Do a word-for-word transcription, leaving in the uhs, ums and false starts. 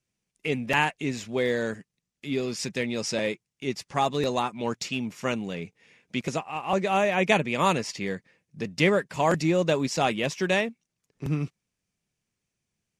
and that is where you'll sit there and you'll say it's probably a lot more team-friendly. Because I, I, I, I got to be honest here, the Derek Carr deal that we saw yesterday, mm-hmm.